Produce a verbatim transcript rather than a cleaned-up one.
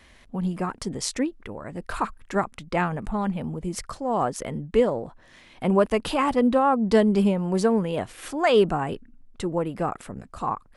When he got to the street door, the cock dropped down upon him with his claws and bill, and what the cat and dog done to him was only a flay bite to what he got from the cock.